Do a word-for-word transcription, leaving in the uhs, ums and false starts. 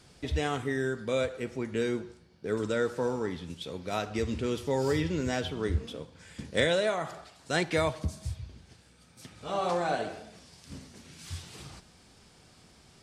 It's down here, but if we do, they were there for a reason. So God gave them to us for a reason, and that's the reason. So there they are. Thank y'all. All righty.